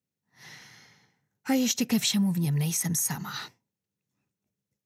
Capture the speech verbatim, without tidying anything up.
A ještě ke všemu v něm nejsem sama.